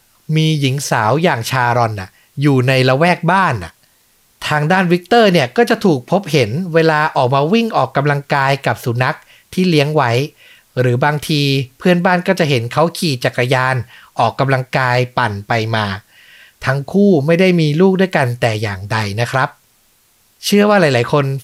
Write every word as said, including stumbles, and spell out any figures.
มีหญิงสาวอย่างชารอนน่ะอยู่ในละแวกบ้านน่ะทางด้านวิกเตอร์เนี่ยก็จะถูกพบเห็นเวลาออกมาวิ่งออกกำลังกายกับสุนัขที่เลี้ยงไว้หรือบางทีเพื่อนบ้านก็จะเห็นเขาขี่จักรยานออกกำลังกายปั่นไปมาทั้งคู่ไม่ได้มีลูกด้วยกันแต่อย่างใดนะครับเชื่อว่าหลายๆคน